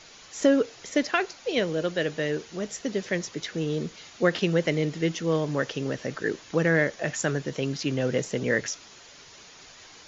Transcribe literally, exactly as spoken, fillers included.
So, so talk to me a little bit about what's the difference between working with an individual and working with a group. What are uh, some of the things you notice in your experience?